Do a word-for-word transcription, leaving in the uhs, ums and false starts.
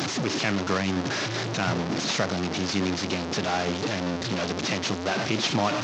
with Cameron Green um, struggling in his innings again today, and you know the potential that pitch might